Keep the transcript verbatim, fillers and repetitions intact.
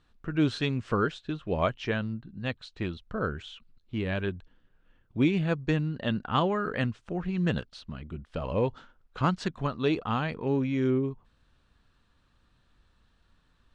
Producing first his watch and next his purse, he added: "We have been an hour and forty minutes, my good fellow, consequently I owe you